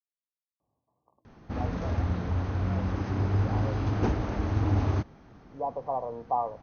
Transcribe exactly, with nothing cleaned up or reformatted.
Ya te sale rentable.